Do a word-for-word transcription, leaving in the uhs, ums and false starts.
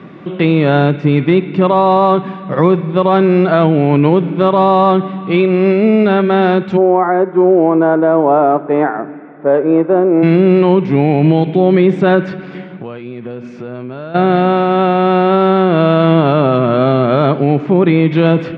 ذكرا عذرا أو نذرا إنما توعدون لواقع فإذا النجوم طمست وإذا السماء فرجت